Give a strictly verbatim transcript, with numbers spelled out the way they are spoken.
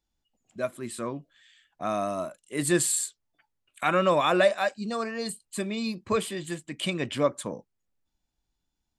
Definitely so. Uh, it's just, I don't know. I like, I, you know what it is? To me, Pusha is just the king of drug talk.